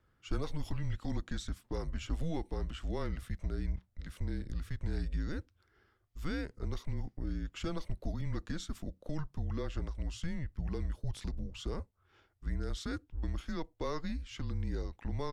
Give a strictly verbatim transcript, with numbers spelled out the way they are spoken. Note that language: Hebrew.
שאנחנו יכולים לקרוא לכסף פעם בשבוע, פעם בשבועיים, לפי תנאי, לפני, לפי תנאי האיגרת, ואנחנו, כשאנחנו קוראים לכסף, או כל פעולה שאנחנו עושים היא פעולה מחוץ לבורסה, והיא נעשית במחיר הפארי של הנייר. כלומר,